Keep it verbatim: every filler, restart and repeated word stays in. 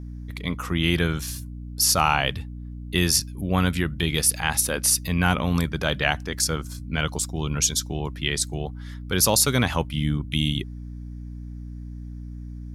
and creative side is one of your biggest assets in not only the didactics of medical school or nursing school or P A school, but it's also going to help you be